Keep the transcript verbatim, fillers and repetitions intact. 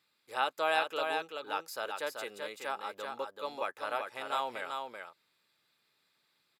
ह्या तळ्याक लागून लागसारच्या चेन्नईच्या आदमबक्कम वाठाराक हें नांव मेळ्ळां.